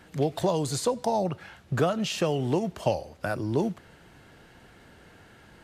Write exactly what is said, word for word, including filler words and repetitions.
will close the so-called gun show loophole. That loop